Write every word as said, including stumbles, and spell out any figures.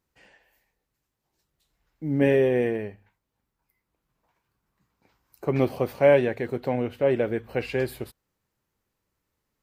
Mais comme notre frère, il y a quelque temps de cela, il avait prêché sur